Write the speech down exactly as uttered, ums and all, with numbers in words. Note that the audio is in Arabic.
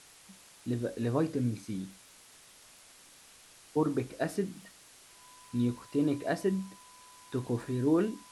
لف- لفيتامين سي، فوربيك اسيد، نيكوتينيك اسيد، توكوفيرول،